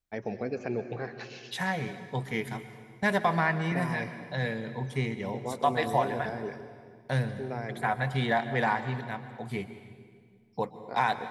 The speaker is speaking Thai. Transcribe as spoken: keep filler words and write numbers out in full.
ไปผมก็จะสนุกมาก ใช่ โอเคครับ น่าจะประมาณนี้ไดนะครับ ้ เออ โอเค เดี๋ยว ผมว่าประStop มาณนี้ record เลน่ายไหม? ได้เลย เออ ได้ สิบสาม นาทีแล้ว เวลาที่นับ โอเค กด อๆ า